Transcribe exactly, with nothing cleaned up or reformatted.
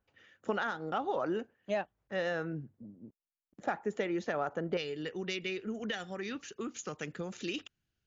från andra håll. Ja. Um, faktiskt är det ju så att en del, och, det, det, och där har det ju uppstått en konflikt